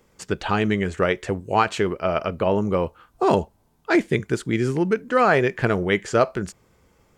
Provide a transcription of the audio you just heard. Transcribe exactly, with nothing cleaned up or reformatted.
the timing is right to watch a, a golem go, oh, I think this weed is a little bit dry. And it kind of wakes up and